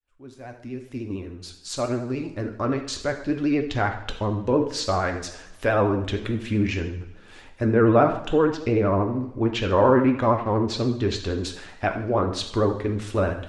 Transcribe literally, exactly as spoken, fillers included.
was that the Athenians, suddenly and unexpectedly attacked on both sides, fell into confusion, and their left towards Eion, which had already got on some distance, at once broke and fled.